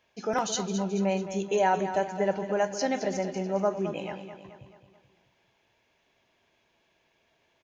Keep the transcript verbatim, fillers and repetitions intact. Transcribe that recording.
Si conosce di movimenti e habitat della popolazione presente in Nuova Guinea.